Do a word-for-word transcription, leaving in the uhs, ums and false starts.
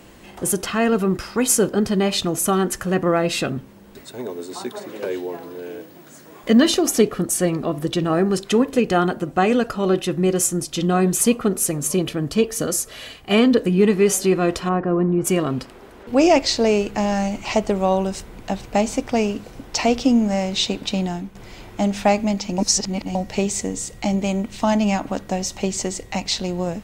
is a tale of impressive international science collaboration. So hang on, there's a sixty K one there. Initial sequencing of the genome was jointly done at the Baylor College of Medicine's Genome Sequencing Centre in Texas and at the University of Otago in New Zealand. We actually uh, had the role of, of basically taking the sheep genome and fragmenting small pieces and then finding out what those pieces actually were.